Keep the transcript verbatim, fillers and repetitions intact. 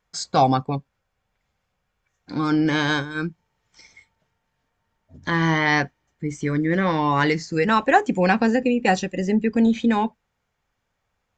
stomaco. Non, eh, eh, poi sì, ognuno ha le sue. No, però tipo una cosa che mi piace, per esempio con i finocchi.